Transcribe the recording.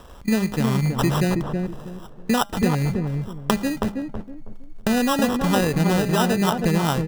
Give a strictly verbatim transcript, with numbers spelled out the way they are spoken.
No, John, sister. Not today. I think... I'm almost tired. I'd rather not get out.